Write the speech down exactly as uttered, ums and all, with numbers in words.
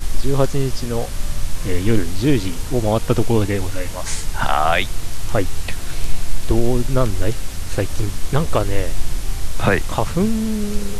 じゅうはちにちの、えー、夜じゅうじを回ったところでございます。はーい。はい。どうなんだい最近。なんかね、はい、花粉